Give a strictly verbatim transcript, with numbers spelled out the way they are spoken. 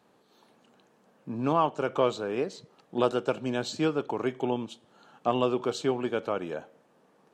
No altra cosa és la determinació de currículums en l'educació obligatòria.